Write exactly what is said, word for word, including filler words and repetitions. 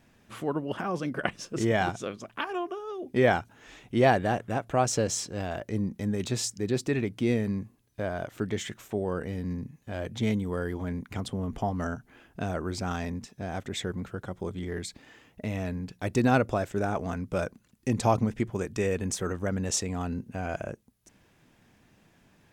affordable housing crisis. Yeah. So I was like, I don't know. Yeah. Yeah. That, that process, uh, in, and they just, they just did it again, uh, for District four in, uh, January when Councilwoman Palmer, uh, resigned uh, after serving for a couple of years. And I did not apply for that one, but in talking with people that did and sort of reminiscing on, uh,